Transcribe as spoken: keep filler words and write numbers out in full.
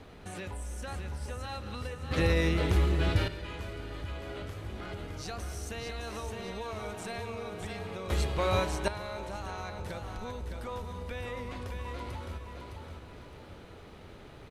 It's such a lovely day. Just say the words and we'll beat those birds down to Acapulco Bay.